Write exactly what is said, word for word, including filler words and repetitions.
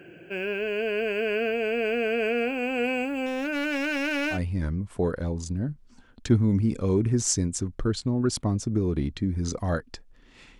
by him for Elsner, to whom he owed his sense of personal responsibility to his art.